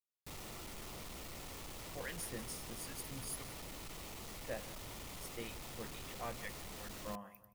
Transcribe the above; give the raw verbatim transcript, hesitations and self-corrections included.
For instance, the system set state for each object you are drawing.